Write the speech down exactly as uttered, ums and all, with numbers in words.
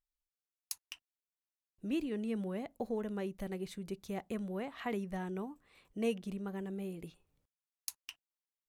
Mirioni ĩmwe ũhũre maita na gĩcunjĩ kĩa ĩmwe harĩ ithano nĩ ngiri magana merĩ.